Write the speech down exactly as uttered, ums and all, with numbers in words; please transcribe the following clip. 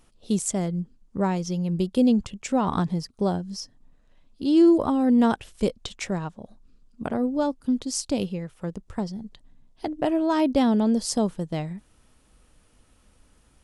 he said, rising and beginning to draw on his gloves. "You are not fit to travel, but are welcome to stay here for the present. Had better lie down on the sofa there."